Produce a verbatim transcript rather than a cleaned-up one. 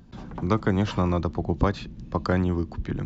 Да, конечно, надо покупать, пока не выкупили.